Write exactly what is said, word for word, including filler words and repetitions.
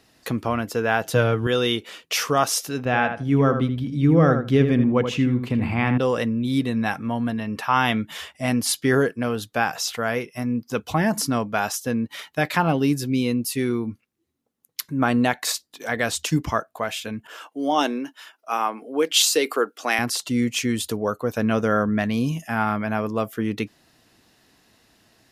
component to that, to really trust that you are be, you are given what you can handle and need in that moment in time, and spirit knows best, right? And the plants know best. And that kind of leads me into my next, I guess, two-part question. One, um, which sacred plants do you choose to work with? I know there are many, um, and I would love for you to